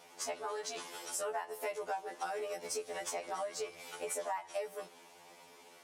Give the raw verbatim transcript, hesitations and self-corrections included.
technology. It's not about the federal government owning a particular technology. It's about every